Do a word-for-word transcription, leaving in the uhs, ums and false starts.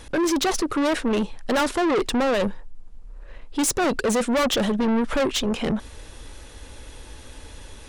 Only suggest a career for me, and I'll follow it tomorrow." He spoke as if Roger had been reproaching him.